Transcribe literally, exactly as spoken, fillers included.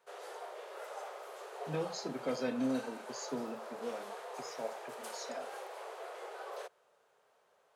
And also because I know that the soul of the world is soft to himself.